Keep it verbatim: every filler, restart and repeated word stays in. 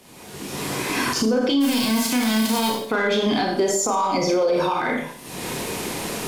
Looking at the instrumental version of this song is really hard.